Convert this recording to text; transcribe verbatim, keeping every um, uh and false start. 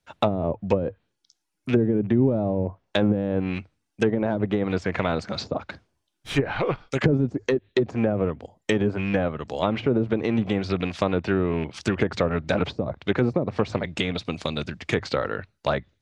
Uh, but they're gonna do well, and then they're gonna have a game, and it's gonna come out, and it's gonna suck. Yeah, because it's it, it's inevitable. It is inevitable. I'm sure there's been indie games that have been funded through through Kickstarter that have sucked, because it's not the first time a game has been funded through Kickstarter. Like